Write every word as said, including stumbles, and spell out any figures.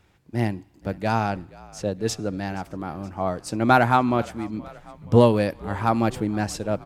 Man, but God said, this is a man after my own heart. So no matter how much we blow it or how much we mess it up,